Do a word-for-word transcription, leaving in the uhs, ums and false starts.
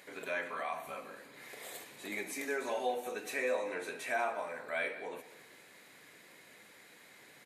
There's a diaper off of her. So you can see there's a hole for the tail and there's a tab on it, right? Well, the